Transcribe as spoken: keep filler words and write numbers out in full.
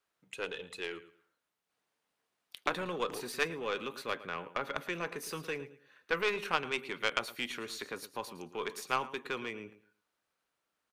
turn it into... I don't know what to say what it looks like now. I, I feel like it's something... They're really trying to make it as futuristic as possible, but it's now becoming